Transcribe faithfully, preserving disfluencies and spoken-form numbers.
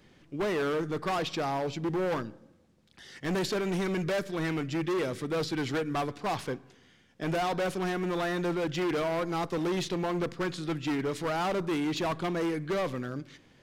where the Christ child should be born. And they said unto him, In Bethlehem of Judea, for thus it is written by the prophet, And thou, Bethlehem, in the land of Judah, art not the least among the princes of Judah, for out of thee shall come a governor,